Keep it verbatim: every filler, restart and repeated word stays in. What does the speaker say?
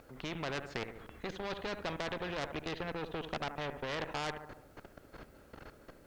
की मदद से। इस वॉच के साथ कंपैटिबल जो एप्लीकेशन है दोस्तों उसका नाम है वेयर हार्ट